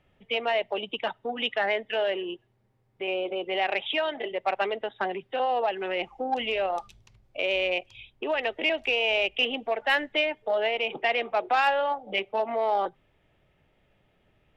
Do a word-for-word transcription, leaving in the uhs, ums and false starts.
el tema de políticas públicas dentro del, de, de, de la región, del departamento de San Cristóbal, nueve de julio. Eh, y bueno, creo que, que es importante poder estar empapado de cómo